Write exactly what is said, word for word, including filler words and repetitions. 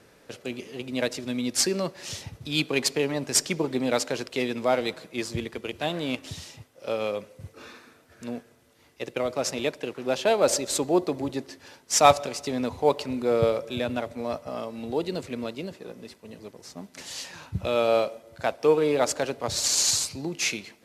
про регенеративную медицину, и про эксперименты с киборгами расскажет Кевин Варвик из Великобритании. Ну, это первоклассные лекторы, приглашаю вас. И в субботу будет соавтор Стивена Хокинга Леонард Млодинов, или Младинов, я до сих пор не разобрался, который расскажет про случай